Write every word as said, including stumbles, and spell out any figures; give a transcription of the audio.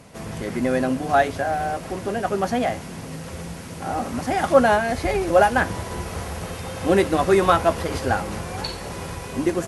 Siya binuhay ng buhay sa punto na ako'y masaya eh. Uh, masaya ako na siya wala na. Ngunit nung ako yumakap sa Islam, hindi ko